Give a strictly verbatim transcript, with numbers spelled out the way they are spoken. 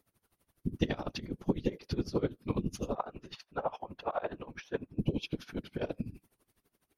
Derartige Projekte sollten unserer Ansicht nach unter allen Umständen durchgeführt werden.